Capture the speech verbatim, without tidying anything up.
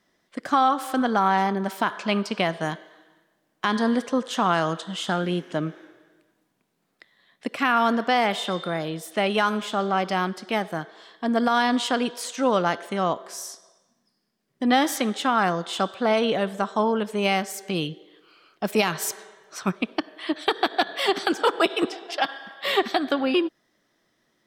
the calf and the lion and the fatling together, and a little child shall lead them. The cow and the bear shall graze, their young shall lie down together, and the lion shall eat straw like the ox. The nursing child shall play over the hole of the asp, of the asp, sorry, and the weaned child, and the weaned